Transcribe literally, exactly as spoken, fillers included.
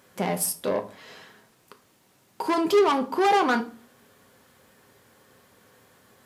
testo. Continuo ancora, ma